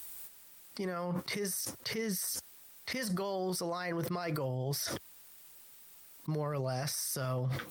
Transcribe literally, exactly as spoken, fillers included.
you know, his his his goals align with my goals, more or less. So